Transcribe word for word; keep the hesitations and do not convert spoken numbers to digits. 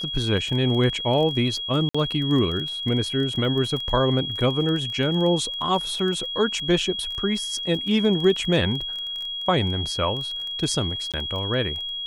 the position in which all these unlucky rulers, ministers, members of parliament, governors, generals, officers, archbishops, priests, and even rich men find themselves to some extent already.